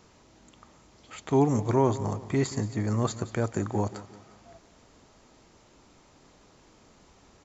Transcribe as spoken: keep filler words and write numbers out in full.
штурм грозного песня девяносто пятый год